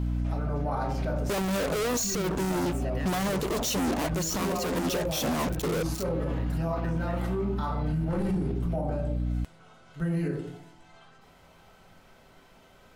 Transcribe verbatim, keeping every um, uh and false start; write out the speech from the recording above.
I don't know why, I just got this. There may also be mild itching at the site of injection afterwards. So, you know, is that a clue? I don't know. What do you do? Come on, man. Bring it here.